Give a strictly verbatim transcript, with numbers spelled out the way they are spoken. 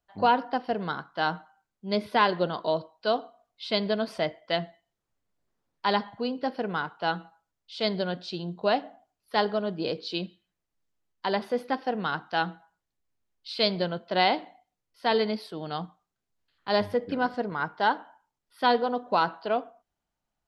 Mm. Quarta fermata. Ne salgono otto, scendono sette. Alla quinta fermata. Scendono cinque, salgono dieci. Alla sesta fermata. Scendono tre, sale nessuno. Alla settima Ok. fermata. Salgono quattro,